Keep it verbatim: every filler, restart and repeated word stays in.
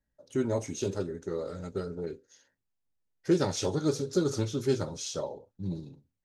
就是鸟取县它有一个，呃，对对，非常小，这个城这个城市非常小，嗯。